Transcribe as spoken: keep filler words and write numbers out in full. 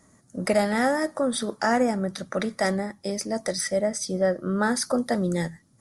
Granada con su área metropolitana es la tercera ciudad más contaminada.